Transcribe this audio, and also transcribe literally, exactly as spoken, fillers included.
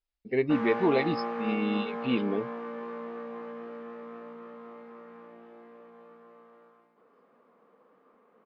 Incredibile, tu l'hai visto i film?